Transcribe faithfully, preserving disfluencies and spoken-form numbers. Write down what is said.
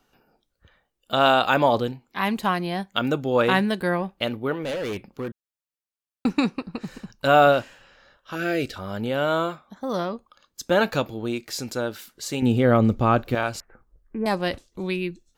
Uh, I'm Alden. I'm Tanya. I'm the boy. I'm the girl. And we're married. We're. uh, hi, Tanya. Hello. It's been a couple weeks since I've seen you here on the podcast. Yeah, but we